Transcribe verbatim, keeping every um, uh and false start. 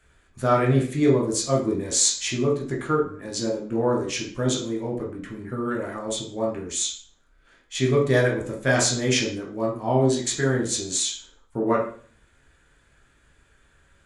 Without any feel of its ugliness, she looked at the curtain as at a door that should presently open between her and a house of wonders. She looked at it with the fascination that one always experiences for what